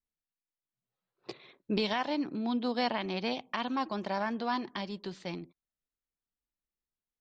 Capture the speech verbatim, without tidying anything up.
Bigarren Mundu Gerran ere arma kontrabandoan aritu zen.